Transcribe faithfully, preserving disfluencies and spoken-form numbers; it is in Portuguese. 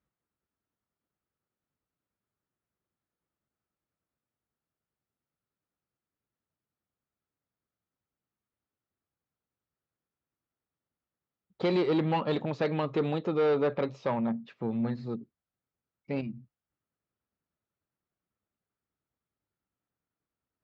Que ele, ele, mon- ele consegue manter muito da, da tradição, né? Tipo, muito. Sim.